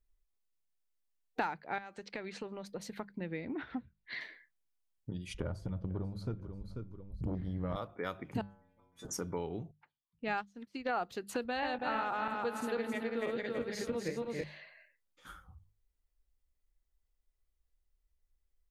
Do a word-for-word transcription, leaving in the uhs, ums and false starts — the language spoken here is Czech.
Tak a já teďka výslovnost asi fakt nevím. Vidíš to, já se na to budu muset, budu muset, budu muset podívat. Já teď před sebou. Já jsem si ji dala před sebe a, a vůbec nevím, jak to, jak to vyslovit.